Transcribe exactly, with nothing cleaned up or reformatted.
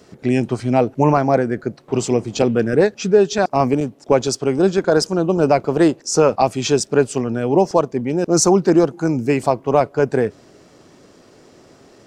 clientul final mult mai mare decât cursul oficial B N R și de aceea am venit cu acest proiect de lege care spune, dom'le, dacă vrei să afișezi prețul în euro, foarte bine, însă ulterior când vei factura către